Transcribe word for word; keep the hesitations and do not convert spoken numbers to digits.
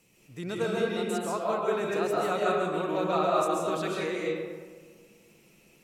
ದಿನದಲ್ಲಿ ನನ್ನ ಸ್ಟಾಕ್ ಬೆಲೆ ಜಾಸ್ತಿ ಆಗೋದು ನೋಡುವಾಗ ಸಂತೋಷಕ್ಕೆ